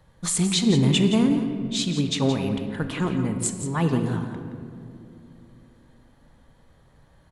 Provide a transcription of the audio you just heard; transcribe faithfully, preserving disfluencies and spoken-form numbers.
Sanction the measure, then? She rejoined, her countenance lighting up.